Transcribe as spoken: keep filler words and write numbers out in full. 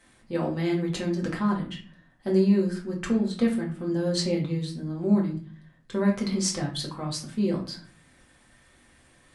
The old man returned to the cottage, and the youth, with tools different from those he had used in the morning, directed his steps across the fields.